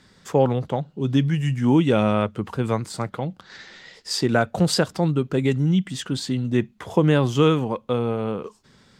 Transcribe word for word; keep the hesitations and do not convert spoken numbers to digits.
fort longtemps. Au début du duo, il y a à peu près vingt-cinq ans. C'est la concertante de Paganini, puisque c'est une des premières œuvres euh,